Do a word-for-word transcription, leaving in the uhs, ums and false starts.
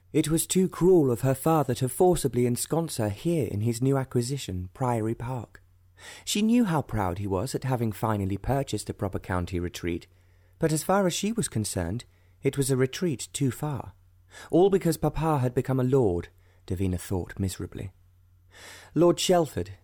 It was too cruel of her father to forcibly ensconce her here in his new acquisition, Priory Park. She knew how proud he was at having finally purchased a proper county retreat, but as far as she was concerned, it was a retreat too far. All because Papa had become a lord, Davina thought miserably. Lord Shelford,